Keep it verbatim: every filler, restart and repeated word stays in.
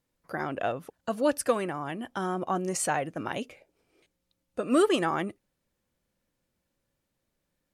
background of, of what's going on um, on this side of the mic. But moving on,